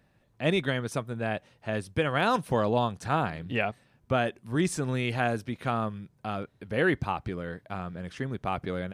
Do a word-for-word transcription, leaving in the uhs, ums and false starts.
Enneagram is something that has been around for a long time. Yeah. But recently has become uh, very popular um, and extremely popular. And